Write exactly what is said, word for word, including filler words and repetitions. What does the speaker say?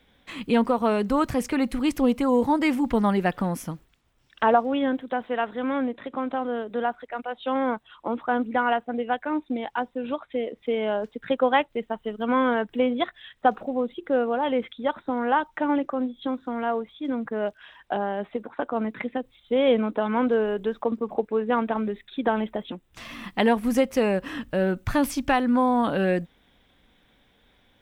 Et encore euh, d'autres, est-ce que les touristes ont été au rendez-vous pendant les vacances ? Alors oui, hein, tout à fait. Là, vraiment, on est très content de, de la fréquentation. On fera un bilan à la fin des vacances, mais à ce jour, c'est, c'est, euh, c'est très correct et ça fait vraiment euh, plaisir. Ça prouve aussi que voilà, les skieurs sont là quand les conditions sont là aussi. Donc, euh, euh, c'est pour ça qu'on est très satisfait et notamment de, de ce qu'on peut proposer en termes de ski dans les stations. Alors, vous êtes euh, euh, principalement... Euh